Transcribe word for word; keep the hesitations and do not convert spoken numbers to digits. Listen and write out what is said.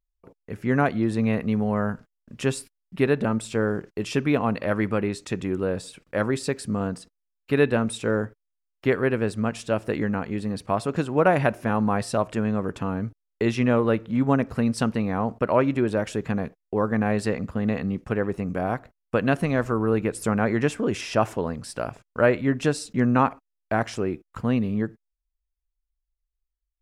if you're not using it anymore, just get a dumpster. It should be on everybody's to-do list. Every six months, get a dumpster, get rid of as much stuff that you're not using as possible. Because what I had found myself doing over time is, you know, like you want to clean something out, but all you do is actually kind of organize it and clean it and you put everything back. But nothing ever really gets thrown out. You're just really shuffling stuff, right? You're just, you're not actually cleaning. You're